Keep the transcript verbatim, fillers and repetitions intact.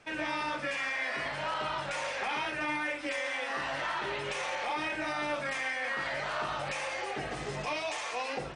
love it. I like it. I love it. Oh, oh.